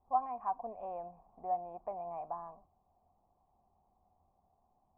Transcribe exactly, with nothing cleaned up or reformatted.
ว่าไงคะคุณเอมเดือนนี้เป็นยังไงบ้าง